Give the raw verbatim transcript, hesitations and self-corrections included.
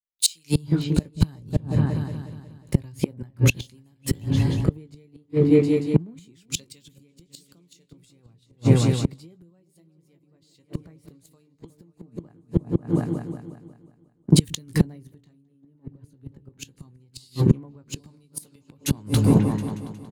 Cili warpani. Teraz jednak przeszli na ty. Powiedzieli, musisz przecież wiedzieć, skąd się tu wzięłaś. Wzięłaś. Gdzie byłaś, zanim zjawiłaś się tutaj z tym swoim pustym kudłem? Dziewczynka najzwyczajniej nie mogła sobie tego przypomnieć. Nie mogła przypomnieć sobie początku.